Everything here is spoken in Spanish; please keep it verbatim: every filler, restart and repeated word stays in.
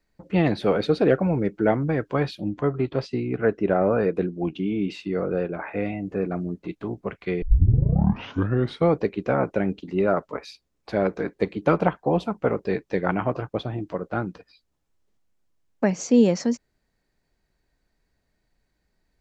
Pienso, eso sería como mi plan B, pues, un pueblito así retirado de- del bullicio, de la gente, de la multitud, porque eso te quita tranquilidad, pues. O sea, te, te quita otras cosas, pero te, te ganas otras cosas importantes. Pues sí, eso